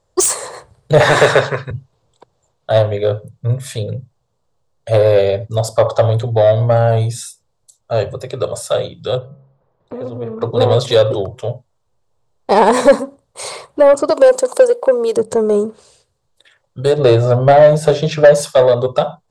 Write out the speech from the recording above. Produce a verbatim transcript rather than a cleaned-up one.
Ai, amiga, enfim. É, nosso papo tá muito bom, mas. Ai, vou ter que dar uma saída. Resolver Uhum. Não, problemas de tranquilo. adulto. Ah, não, tudo bem, eu tenho que fazer comida também. Beleza, mas a gente vai se falando, tá?